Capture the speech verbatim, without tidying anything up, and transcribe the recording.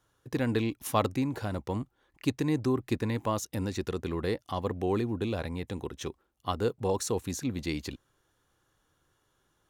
രണ്ടായിരത്തിരണ്ടിൽ Fardeen ഖാനൊപ്പം Kitne ദൂർ Kitne pass എന്ന ചിത്രത്തിലൂടെ അവർ ബോളിവുഡിൽ അരങ്ങേറ്റം കുറിച്ചു, അത് ബോക്സ് ഓഫീസിൽ വിജയിച്ചില്ല.